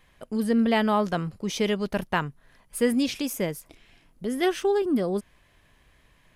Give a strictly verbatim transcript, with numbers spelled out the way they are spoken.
Үзем белән алдым, күчереп утыртам. Сез нишлисез? Бездә шул инде.